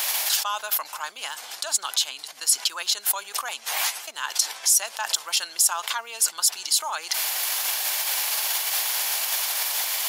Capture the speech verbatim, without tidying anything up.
Father from Crimea does not change the situation for Ukraine. Inat said that Russian missile carriers must be destroyed